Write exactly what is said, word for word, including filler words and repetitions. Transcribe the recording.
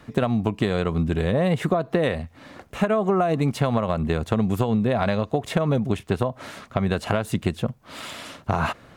들 한번 볼게요. 여러분들의 휴가 때 패러글라이딩 체험하러 간대요. 저는 무서운데 아내가 꼭 체험해보고 싶대서 갑니다. 잘할 수 있겠죠? 아,